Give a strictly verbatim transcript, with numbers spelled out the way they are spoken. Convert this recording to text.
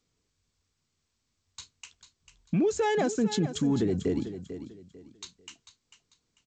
Musa yana son cin tuwo da daddare.